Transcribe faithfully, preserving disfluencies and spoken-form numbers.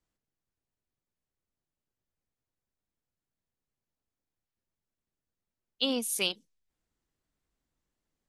Y sí,